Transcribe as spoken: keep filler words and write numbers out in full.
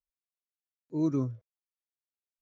Uru